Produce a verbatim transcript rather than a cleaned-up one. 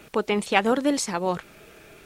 Potenciador del sabor.